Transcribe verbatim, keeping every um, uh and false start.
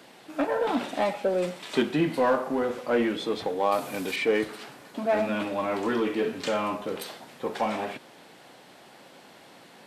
I don't know, actually. To debark with, I use this a lot, and to shape. Okay. And then when I really get down to, to final